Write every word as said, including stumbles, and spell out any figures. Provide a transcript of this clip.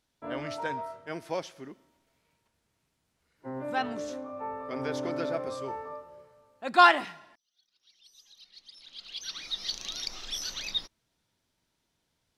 É um instante, é um fósforo. Vamos. Quando das contas já passou. Agora!